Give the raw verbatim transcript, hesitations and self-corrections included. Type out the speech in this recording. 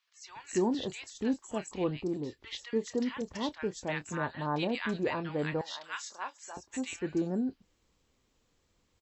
Funktion ist stets das Grunddelikt. Bestimmte Tatbestandsmerkmale, die die Anwendung eines Strafsatzes bedingen,